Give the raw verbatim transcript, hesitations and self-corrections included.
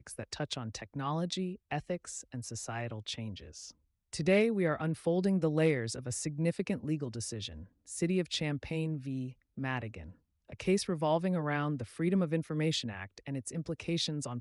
that touch on technology, ethics, and societal changes. Today, we are unfolding the layers of a significant legal decision, City of Champaign v. Madigan, a case revolving around the Freedom of Information Act and its implications on